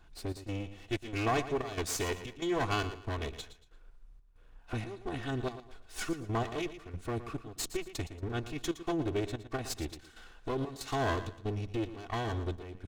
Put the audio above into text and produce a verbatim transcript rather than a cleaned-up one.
Said he, if you like what I have said, give me your hand upon it. I held my hand up through my apron, for I could not speak to him, and he took hold of it and pressed it, though most hard when he did my arm the day